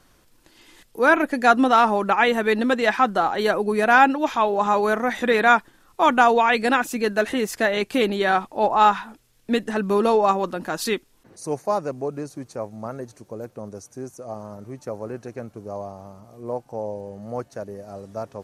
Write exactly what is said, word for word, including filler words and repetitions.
weerarka gaadmada ah oo dhacay habeennimadii Axadda ayaa ugu yaraan waxa uu ahaa weerar xiriir ah oo dhaawacay ganacsiga dalxiiska ee Kenya oo ah mid halbowlow ah waddankaasi. So far the bodies which have managed to collect on the streets and which have already taken to our local mortuary are that of